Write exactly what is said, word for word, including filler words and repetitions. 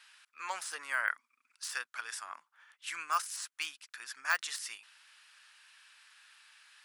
"Monseigneur," said Pelisson, "you must speak to His Majesty."